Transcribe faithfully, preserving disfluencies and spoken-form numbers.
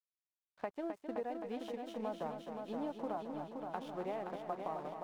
Хотелось собирать вещи в чемодан, и неаккуратно, а швыряя как попало.